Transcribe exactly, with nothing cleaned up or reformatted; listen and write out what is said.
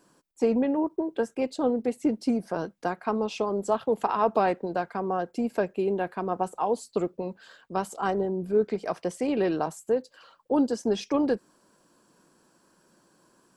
zehn Minuten, das geht schon ein bisschen tiefer. Da kann man schon Sachen verarbeiten, da kann man tiefer gehen, da kann man was ausdrücken, was einem wirklich auf der Seele lastet. Und es eine Stunde